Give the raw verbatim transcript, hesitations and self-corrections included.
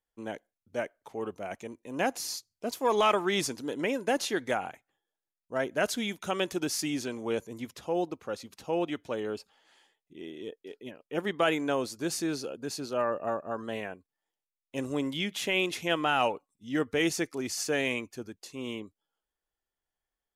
that that quarterback, and and that's that's for a lot of reasons. Man, that's your guy, right? That's who you've come into the season with, and you've told the press, you've told your players, you know, everybody knows this is this is our our, our man. And when you change him out, you're basically saying to the team,